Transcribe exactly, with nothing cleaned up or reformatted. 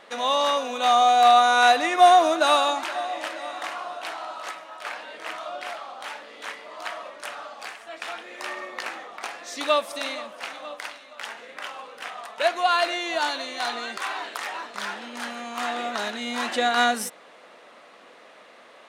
مولا علی مولا چی گفتی؟ بگو علی علی علی منی که از